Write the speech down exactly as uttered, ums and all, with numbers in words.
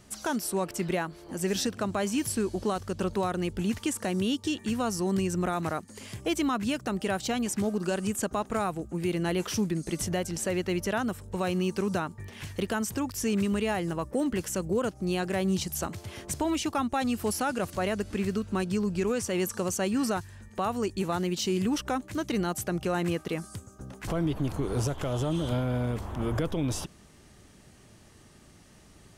к концу октября. Завершит композицию укладка тротуарной плитки, скамейки и вазоны из мрамора. Этим объектом кировчане смогут гордиться по праву, уверен Олег Шубин, председатель Совета ветеранов войны и труда. Реконструкцией мемориального комплекса город не ограничится. С помощью компании «Фосагро» в порядок приведут могилу героя Советского Союза Павла Ивановича Илюшка на тринадцатом километре. Памятник заказан, э, готовность